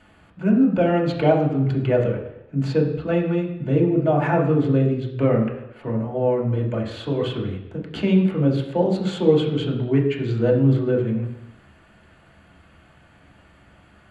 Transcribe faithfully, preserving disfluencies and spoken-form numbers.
Then the barons gathered them together, and said plainly they would not have those ladies burned for an horn made by sorcery, that came from as false a sorceress and witch as then was living.